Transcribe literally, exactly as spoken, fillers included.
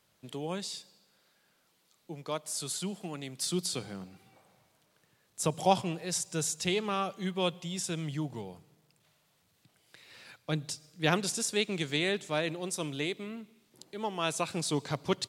durch, um Gott zu suchen und ihm zuzuhören. Zerbrochen ist das Thema über diesem Jugo. Und wir haben das deswegen gewählt, weil in unserem Leben immer mal Sachen so kaputt